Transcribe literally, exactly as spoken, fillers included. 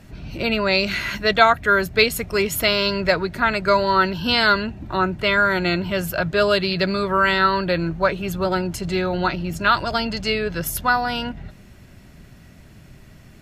Anyway, the doctor is basically saying that we kind of go on him, on Theron, and his ability to move around and what he's willing to do and what he's not willing to do, the swelling.